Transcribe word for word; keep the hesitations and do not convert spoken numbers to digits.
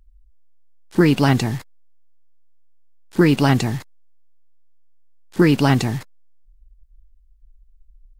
Friedlander. Friedlander. Friedlander.